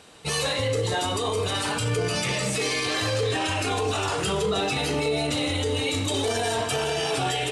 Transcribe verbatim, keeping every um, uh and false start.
La boca que siga la rumba, rumba que tiene.